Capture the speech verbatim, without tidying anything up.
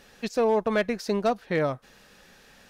It's an automatic sync up here.